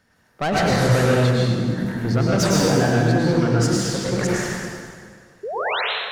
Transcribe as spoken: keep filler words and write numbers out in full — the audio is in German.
Beispiele bei Menschen, besonders für die Analyse des Textes.